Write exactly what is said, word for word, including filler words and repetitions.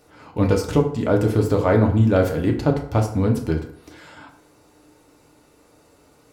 Und dass Klopp die alte Fürsterei noch nie live erlebt hat, passt nur ins Bild.